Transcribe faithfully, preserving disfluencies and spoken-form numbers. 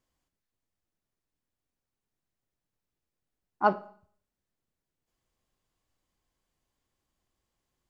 अब